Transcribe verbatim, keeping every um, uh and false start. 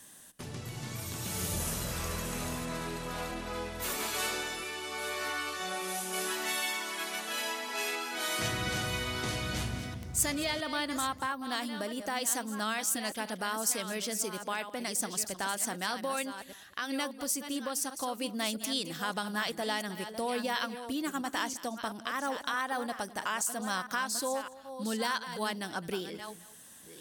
Sa nilalaman ng mga pangunahing balita, isang nurse na nagtatrabaho sa emergency department ng isang ospital sa Melbourne ang nagpositibo sa COVID nineteen habang naitala ng Victoria ang pinakamataas itong pang-araw-araw na pagtaas ng mga kaso mula buwan ng Abril.